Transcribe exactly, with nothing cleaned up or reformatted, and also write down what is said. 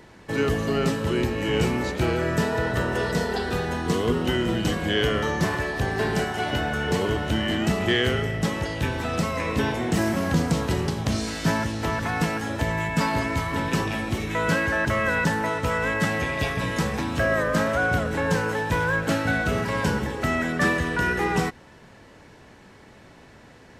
differently instead. Oh, do you care? Oh, do you care?